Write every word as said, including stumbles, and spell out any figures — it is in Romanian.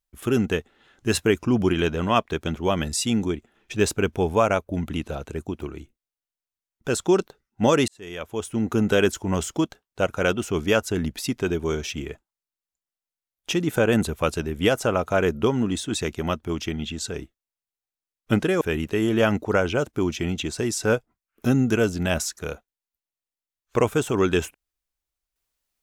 frânte, despre cluburile de noapte pentru oameni singuri și despre povara cumplită a trecutului. Pe scurt, Morrissey a fost un cântăreț cunoscut, dar care a dus o viață lipsită de voioșie. Ce diferență față de viața la care Domnul Iisus i-a chemat pe ucenicii săi! În trei oferite, el i-a încurajat pe ucenicii săi să îndrăznească. Profesorul de